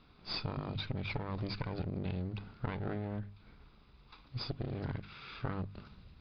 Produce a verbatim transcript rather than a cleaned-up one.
So I'm just going to make sure all these guys are named right over here. This will be right front.